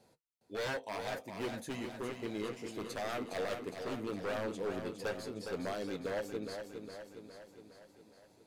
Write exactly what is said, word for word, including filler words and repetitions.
Well, I have to give them to you quick in the interest of time. I like the Cleveland Browns over the Texans, the Miami Dolphins.